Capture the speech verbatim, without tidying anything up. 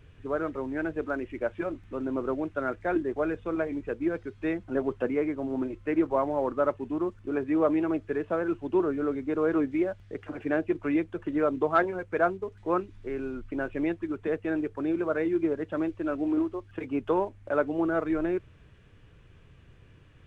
Llevaron reuniones de planificación donde me preguntan, alcalde, ¿cuáles son las iniciativas que a usted le gustaría que como ministerio podamos abordar a futuro? Yo les digo, a mí no me interesa ver el futuro, yo lo que quiero ver hoy día es que me financien proyectos que llevan dos años esperando con el financiamiento que ustedes tienen disponible para ello y que derechamente en algún minuto se quitó a la comuna de Río Negro.